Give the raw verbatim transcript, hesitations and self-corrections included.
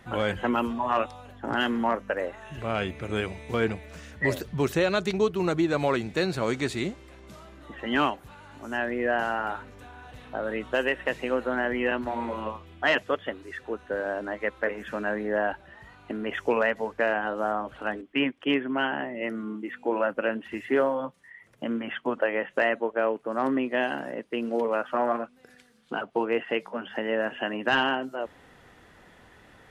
Bueno. Se m'han mort, se m'han mort tres. Vai, per Déu. Bueno. Sí. Vostè, vostè ha tingut una vida molt intensa, oi que sí? Sí, senyor. Una vida... La veritat és que ha sigut una vida molt... Vaja, tots hem viscut en aquest país una vida... Hem viscut l'època del franquisme, hem viscut la transició, hem viscut aquesta època autonòmica, he tingut la sort de poder ser conseller de Sanitat, de